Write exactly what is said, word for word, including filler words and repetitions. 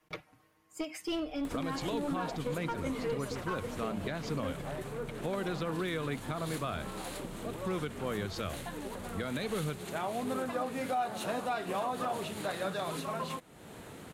From its low cost of maintenance to its thrift on gas and oil, Ford is a real economy buy. But prove it for yourself. Your neighborhood. 자, 오늘은 여기가 최다 여자 옷입니다. 여자 옷.